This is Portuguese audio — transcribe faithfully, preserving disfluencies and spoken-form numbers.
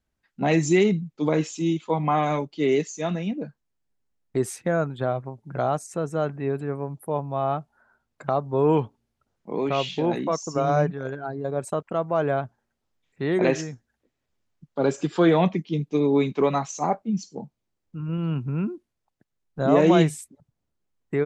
Mas e aí, tu vai se formar o quê? Esse ano ainda? Esse ano já, vou- graças a Deus, eu já vou me formar. Acabou. Poxa, Acabou a aí sim. faculdade. olha, Aí agora é só trabalhar. Chega de. Parece, parece que foi ontem que tu entrou na Sapiens, pô. Uhum. E Não, aí? mas